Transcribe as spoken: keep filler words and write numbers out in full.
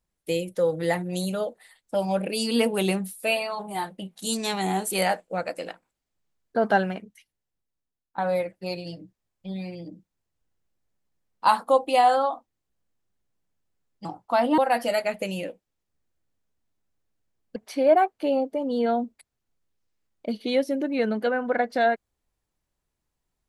Detesto, las miro, son horribles, huelen feo, me dan piquiña, me dan ansiedad, guácatela. Totalmente. A ver, Kelly, mm, ¿has copiado? No, ¿cuál es la borrachera que has tenido? Chera que he tenido, es que yo siento que yo nunca me he emborrachado.